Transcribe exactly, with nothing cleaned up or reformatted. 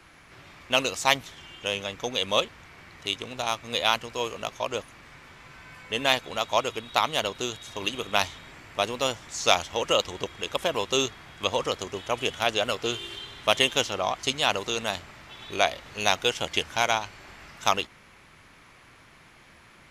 năng lượng xanh, rồi ngành công nghệ mới thì chúng ta Nghệ An chúng tôi cũng đã có được đến nay cũng đã có được đến tám nhà đầu tư thuộc lĩnh vực này, và chúng tôi sẽ hỗ trợ thủ tục để cấp phép đầu tư và hỗ trợ thủ tục trong triển khai dự án đầu tư, và trên cơ sở đó chính nhà đầu tư này lại là cơ sở triển khai ra khẳng định.